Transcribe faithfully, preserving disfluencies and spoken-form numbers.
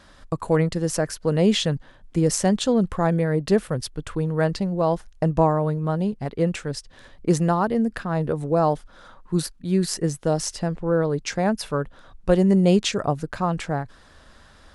According to this explanation, the essential and primary difference between renting wealth and borrowing money at interest is not in the kind of wealth whose use is thus temporarily transferred, but in the nature of the contract.